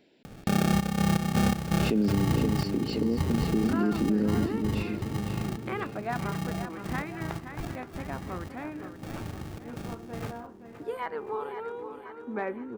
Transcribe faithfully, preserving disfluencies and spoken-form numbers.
And I forgot my freaking retainer. I gotta take out my retainer. Yeah, I didn't want it. Maybe.